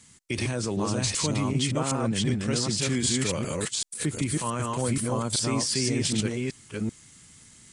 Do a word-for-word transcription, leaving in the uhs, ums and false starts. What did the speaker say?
It has a large twenty inch buffer and an impressive two-stroke fifty-five point five c c engine.